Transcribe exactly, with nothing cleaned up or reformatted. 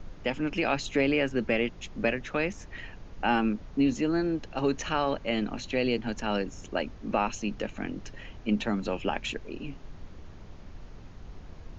definitely Australia is the better better choice. Um, New Zealand hotel and Australian hotel is like vastly different in terms of luxury.